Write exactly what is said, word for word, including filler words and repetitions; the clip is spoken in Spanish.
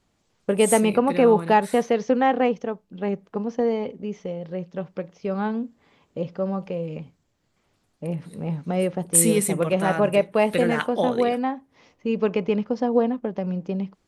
Porque también Sí, como que pero bueno. buscarse, hacerse una registro, re- ¿cómo se de- dice? Retrospección es como que es, es medio Sí, es fastidiosa, porque, ajá, porque importante, puedes pero tener la cosas odio. buenas, sí, porque tienes cosas buenas, pero también tienes